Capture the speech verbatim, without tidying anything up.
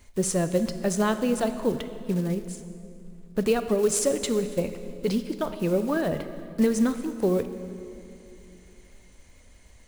The servant, as loudly as I could, he relates. But the uproar was so terrific that he could not hear a word, and there was nothing for it